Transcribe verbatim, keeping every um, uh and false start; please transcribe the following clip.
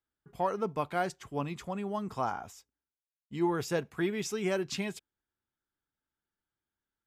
part of the Buckeyes twenty twenty-one class. Ewer said previously he had a chance